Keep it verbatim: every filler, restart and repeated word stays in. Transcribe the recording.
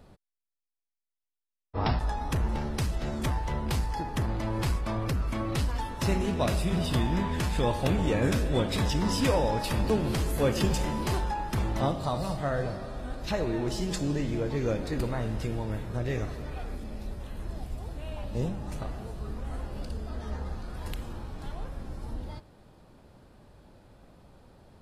千里宝君群说红颜我知锦绣，曲动我轻轻啊，卡挂拍了。还有我新出的一个这个这个麦，你听过没？你看这个，哎，操！